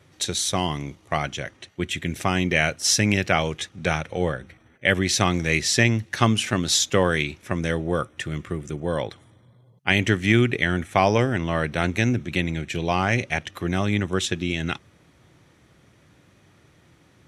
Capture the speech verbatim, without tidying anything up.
to Song project, which you can find at sing it out dot org. Every song they sing comes from a story from their work to improve the world. I interviewed Aaron Fowler and Laura Duncan the beginning of July at Grinnell University in